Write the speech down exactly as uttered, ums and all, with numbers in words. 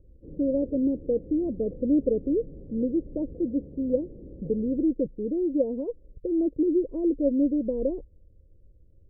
सेवा कन्नै परतियै बरतने प्रति मिगी सख्त गुस्सी ऐ। डलीवरी च चिर होई गेआ हा ते मसले गी हल करने दे बारै